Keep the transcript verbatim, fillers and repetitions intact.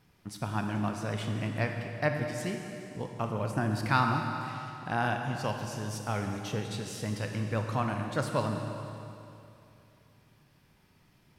behind minimisation and advocacy, otherwise known as CARMA, uh, whose offices are in the Churches Centre in Belconnen. And just while I'm